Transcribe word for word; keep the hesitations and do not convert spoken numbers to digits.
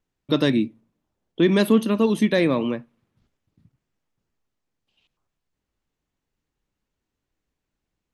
कथा की। तो ये मैं सोच रहा था उसी टाइम आऊं मैं।